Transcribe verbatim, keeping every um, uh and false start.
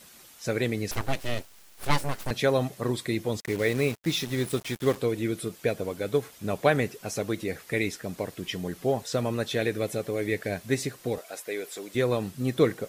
Со времени событий с началом русско-японской войны тысяча девятьсот четвёртого — девятьсот пятого годов на память о событиях в корейском порту Чемульпо в самом начале двадцатого века до сих пор остается уделом не только